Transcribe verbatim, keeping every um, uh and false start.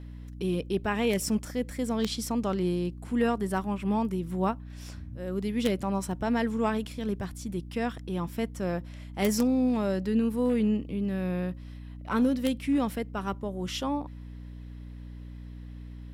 Et, et pareil, elles sont très très enrichissantes dans les couleurs, des arrangements, des voix. Euh, au début, j'avais tendance à pas mal vouloir écrire les parties des chœurs, et en fait, euh, elles ont euh, de nouveau une, une, euh, un autre vécu en fait par rapport au chant.